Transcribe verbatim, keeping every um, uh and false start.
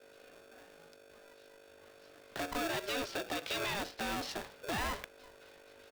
Как он родился, таким и остался, да?